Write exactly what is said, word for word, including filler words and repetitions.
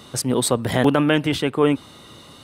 rasmi u soo baxeen. Ugu dambeyntii sheekooyin